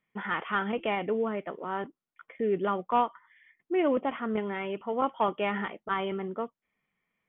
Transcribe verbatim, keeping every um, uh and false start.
หาทางให้แกด้วย แต่ว่าคือเราก็ไม่รู้จะทำยังไง เพราะว่าพอแกหายไปมันก็